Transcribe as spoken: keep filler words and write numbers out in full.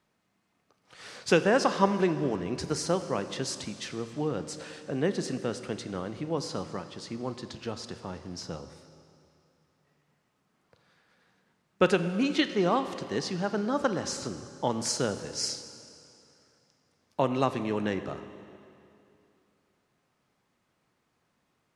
So there's a humbling warning to the self-righteous teacher of words. And notice in verse twenty-nine, he was self-righteous. He wanted to justify himself. But immediately after this, you have another lesson on service, on loving your neighbor.